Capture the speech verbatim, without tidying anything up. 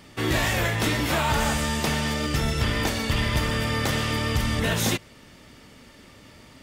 American Pie. Now she